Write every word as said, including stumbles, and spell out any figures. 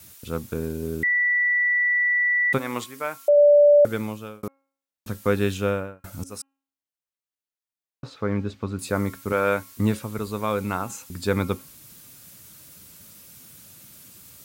żeby... To niemożliwe. Ciebie może tak powiedzieć, że zas... swoimi dyspozycjami, które nie faworyzowały nas, gdzie my do...